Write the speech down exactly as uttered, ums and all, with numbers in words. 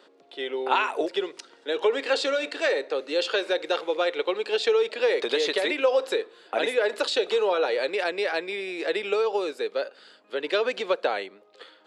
כאילו, כאילו, לכל מקרה שלא יקרה, אתה יודע, יש לך איזה אקדח בבית, לכל מקרה שלא יקרה, כי אני לא רוצה, אני צריך שיגנו עליי, אני לא רואה את זה, ואני גר בגבעתיים,